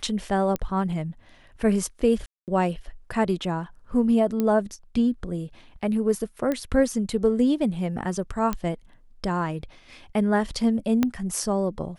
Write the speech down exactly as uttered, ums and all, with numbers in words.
misfortune fell upon him, for his faithful wife, Khadijah, whom he had loved deeply and who was the first person to believe in him as a prophet, died and left him inconsolable.